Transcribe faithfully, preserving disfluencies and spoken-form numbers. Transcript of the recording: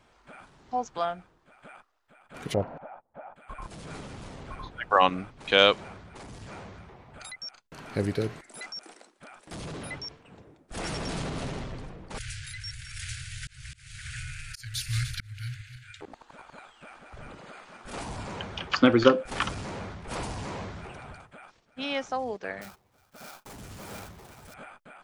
Hole's blown. Good job. Sniper on cap. Heavy dead. Sniper's up. He is older.